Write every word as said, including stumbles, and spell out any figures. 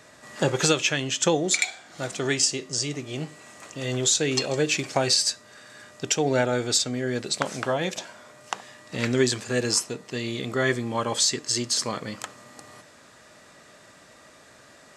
Now because I've changed tools, I have to reset Z again, and you'll see I've actually placed the tool out over some area that's not engraved, and the reason for that is that the engraving might offset the Z slightly.